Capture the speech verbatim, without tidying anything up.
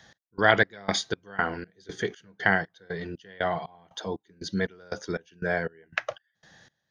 Radagast the Brown is a fictional character in J R R Tolkien's Middle-earth legendarium.